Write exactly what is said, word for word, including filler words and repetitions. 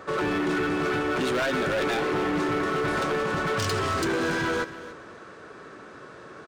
He's riding it right now.